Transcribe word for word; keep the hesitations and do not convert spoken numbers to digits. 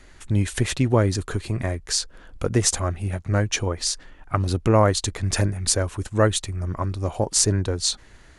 knew fifty ways of cooking eggs, but this time he had no choice, and was obliged to content himself with roasting them under the hot cinders.